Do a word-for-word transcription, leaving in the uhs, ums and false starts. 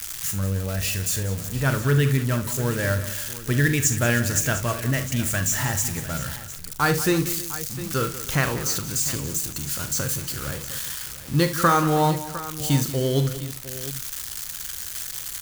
from earlier last year too. You got a really good young core there, but you're gonna need some veterans to step up, and that defense has to get better. I think the catalyst of this team is the defense. I think you're right. Nick Kronwall, he's old.